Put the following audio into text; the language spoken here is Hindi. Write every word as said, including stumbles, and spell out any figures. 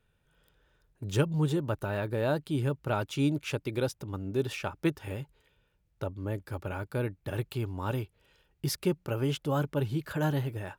जब मुझे बताया गया कि यह प्राचीन क्षतिग्रस्त मंदिर शापित है तब मैं घबरा कर डर के मारे इसके प्रवेश द्वार पर ही खड़ा रह गया।